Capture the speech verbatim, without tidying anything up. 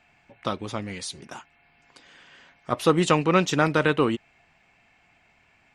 없다고 설명했습니다. 앞서 미 정부는 지난달에도